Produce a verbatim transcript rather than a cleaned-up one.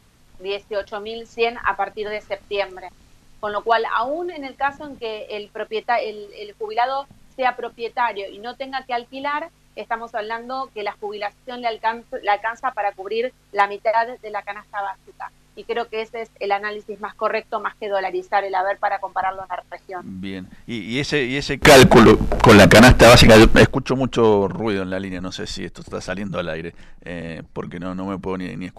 dieciocho mil cien a partir de septiembre. Con lo cual, aún en el caso en que el, propietario, el, el jubilado sea propietario y no tenga que alquilar, estamos hablando que la jubilación le alcanza, le alcanza para cubrir la mitad de la canasta básica. Y creo que ese es el análisis más correcto, más que dolarizar el haber para compararlo en la región. Bien, y, y ese y ese cálculo con la canasta básica, yo escucho mucho ruido en la línea, no sé si esto está saliendo al aire, eh, porque no, no me puedo ni, ni escuchar.